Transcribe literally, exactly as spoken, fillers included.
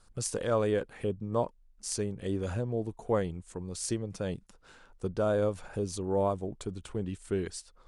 Mister Elliot had not seen either him or the Queen from the seventeenth, the day of his arrival, to the twenty-first.